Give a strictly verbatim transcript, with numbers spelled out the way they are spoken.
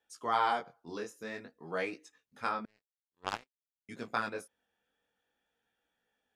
subscribe, listen, rate, comment, like. You can find us